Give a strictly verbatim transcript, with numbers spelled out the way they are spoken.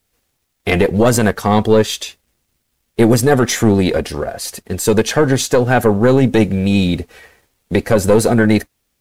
and it wasn't accomplished, it was never truly addressed. And so the Chargers still have a really big need, because those underneath